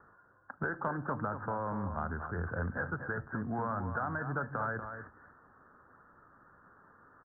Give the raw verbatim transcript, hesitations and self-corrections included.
Willkommen zur Plattform Radio Free F M. Es ist sechzehn Uhr und damit wieder Zeit